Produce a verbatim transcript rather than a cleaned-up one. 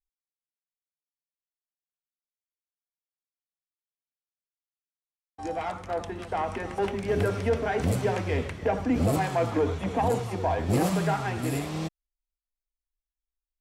Wir warten auf den Start, der motiviert der vierunddreißigjährige. Der fliegt noch einmal kurz, die Faust geballt, erster Gang eingelegt.